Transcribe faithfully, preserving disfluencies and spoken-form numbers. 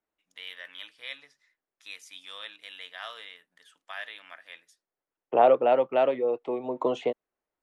de Daniel Geles, que siguió el, el legado de, de su padre Omar Geles. Claro, claro, claro, yo estoy muy consciente